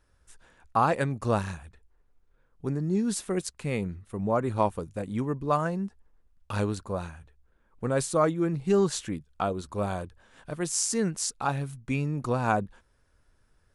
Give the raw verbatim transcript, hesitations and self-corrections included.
I am glad. When the news first came from Wadi Halfa that you were blind, I was glad. When I saw you in Hill Street, I was glad. Ever since I have been glad.